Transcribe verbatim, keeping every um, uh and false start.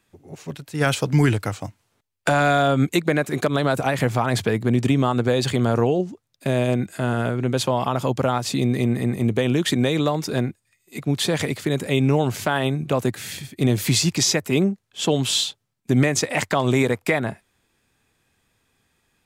Of wordt het er juist wat moeilijker van? Um, ik ben net, ik kan alleen maar uit eigen ervaring spreken. Ik ben nu drie maanden bezig in mijn rol. En uh, we hebben best wel een aardige operatie in, in, in de Benelux, in Nederland. En ik moet zeggen, ik vind het enorm fijn dat ik in een fysieke setting soms de mensen echt kan leren kennen.